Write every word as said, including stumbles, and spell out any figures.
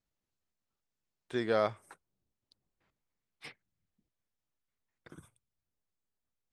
Digga.